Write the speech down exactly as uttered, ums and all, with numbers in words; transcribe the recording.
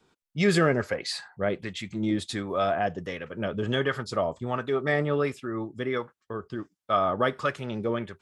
user interface, right, that you can use to uh, add the data. But no, there's no difference at all. If you want to do it manually through video or through uh, right clicking and going to